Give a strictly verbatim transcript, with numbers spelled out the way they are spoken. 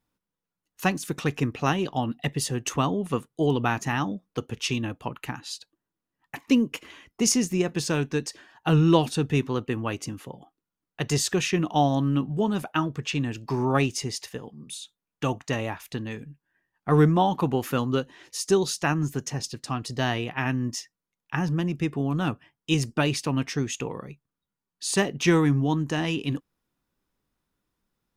Thanks for clicking play on episode twelve of All About Al, the Pacino podcast. I think this is the episode that a lot of people have been waiting for. A discussion on one of Al Pacino's greatest films, Dog Day Afternoon. A remarkable film that still stands the test of time today and, as many people will know, is based on a true story. Set during one day in